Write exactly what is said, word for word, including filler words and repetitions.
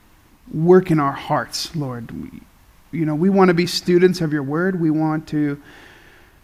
work in our hearts, Lord. We, you know, we want to be students of your word. We want to